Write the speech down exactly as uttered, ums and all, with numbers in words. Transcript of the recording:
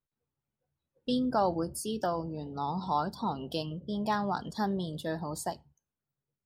邊個會知道元朗海棠徑邊間雲吞麵最好食